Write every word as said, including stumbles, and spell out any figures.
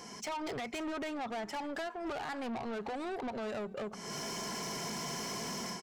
trong những cái team building hoặc là trong các bữa ăn thì mọi người cũng mọi người ở ở